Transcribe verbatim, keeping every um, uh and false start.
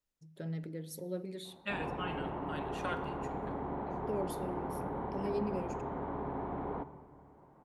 dönebiliriz. Olabilir. Evet, aynen, aynen. Şart değil çünkü. Doğru söylüyorsun. Daha yeni görüştük.